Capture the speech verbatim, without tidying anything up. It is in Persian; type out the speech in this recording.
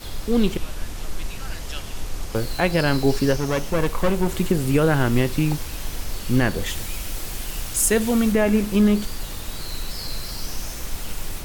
اونی که اگرم گفتی دفعه بعدی برای کاری گفتی که زیاد اهمیتی نداشته. سومین دلیل اینه که